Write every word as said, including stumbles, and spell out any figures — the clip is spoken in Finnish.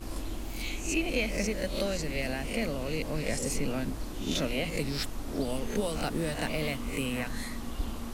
Ja sitten toisen vielä, kello oli oikeasti silloin, se oli ehkä just puol, puolta yötä elettiin ja